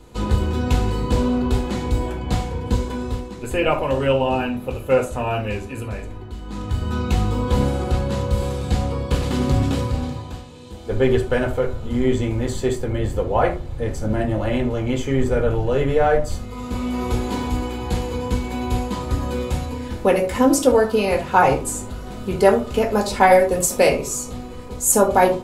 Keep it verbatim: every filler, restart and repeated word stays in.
To see it up on a real line for the first time is, is amazing. The biggest benefit using this system is the weight. It's the manual handling issues that it alleviates. When it comes to working at heights, you don't get much higher than space. So by